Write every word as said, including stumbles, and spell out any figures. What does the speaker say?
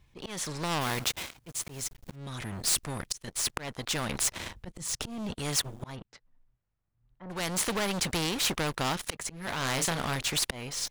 It is large. It's these modern sports that spread the joints, but the skin is white. And when's the wedding to be? She broke off, fixing her eyes on Archer's face.